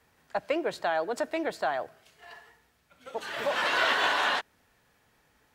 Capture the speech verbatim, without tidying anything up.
A finger style? What's a finger style?